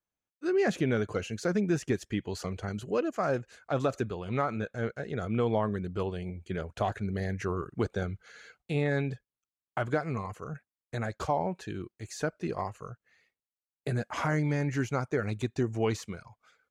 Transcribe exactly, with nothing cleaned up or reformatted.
Let me ask you another question, because I think this gets people sometimes. What if I've I've left the building? I'm not in the, uh, you know, I'm no longer in the building, you know, talking to the manager with them, and I've gotten an offer, and I call to accept the offer, and the hiring manager's not there, and I get their voicemail.